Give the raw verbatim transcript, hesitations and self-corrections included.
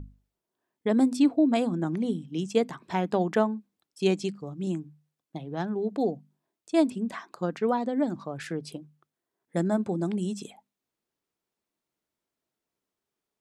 人们几乎没有能力理解党派斗争、阶级革命、美援卢布、舰艇坦克之外的任何事情。人们不能理解。